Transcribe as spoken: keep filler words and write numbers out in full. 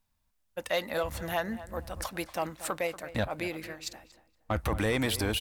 Met één euro van hen wordt dat gebied dan verbeterd ja. qua biodiversiteit. Maar het probleem is dus